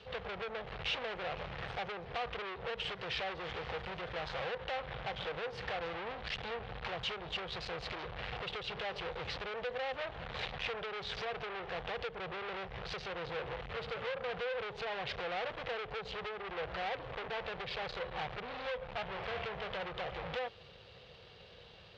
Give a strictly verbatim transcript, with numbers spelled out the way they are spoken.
O problemă și mai gravă. Avem patru mii opt sute șaizeci de copii de clasa a opta, absolvenți care nu știu la ce liceu să se înscrie. Este o situație extrem de gravă și îmi doresc foarte mult ca toate problemele să se rezolve. Este vorba de rețeaua școlară pe care consilierii locali, în data de șase aprilie, a blocat în totalitate. De